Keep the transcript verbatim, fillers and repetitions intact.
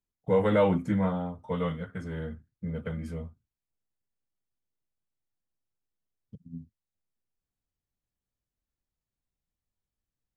¿Cuál fue la última colonia que se independizó?